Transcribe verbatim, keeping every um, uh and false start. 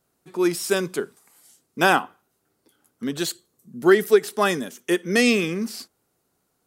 centered. Now, let me just briefly explain this. It means